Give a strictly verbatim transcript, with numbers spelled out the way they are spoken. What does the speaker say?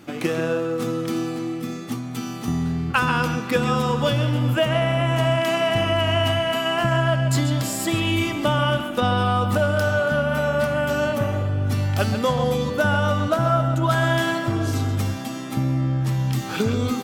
Go, I'm going there to see my father and all the loved ones who